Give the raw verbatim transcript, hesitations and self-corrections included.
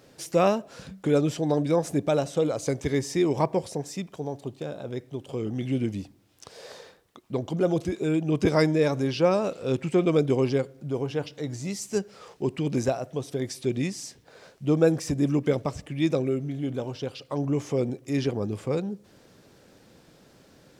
constat que la notion d'ambiance n'est pas la seule à s'intéresser aux rapports sensibles qu'on entretient avec notre milieu de vie. Donc, comme l'a noté Rainer déjà, euh, tout un domaine de recherche, de recherche existe autour des atmospheric studies, domaine qui s'est développé en particulier dans le milieu de la recherche anglophone et germanophone.